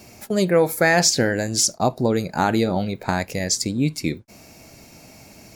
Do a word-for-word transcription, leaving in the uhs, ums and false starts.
definitely grow faster than just uploading audio-only podcasts to YouTube.